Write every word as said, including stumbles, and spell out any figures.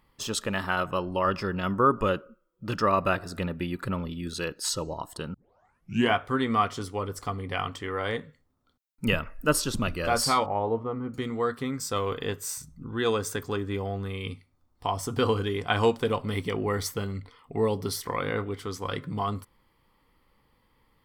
it's just going to have a larger number, but the drawback is going to be you can only use it so often. Yeah, pretty much is what it's coming down to, right? Yeah, that's just my guess. That's how all of them have been working, so it's realistically the only possibility. I hope they don't make it worse than World Destroyer, which was like month.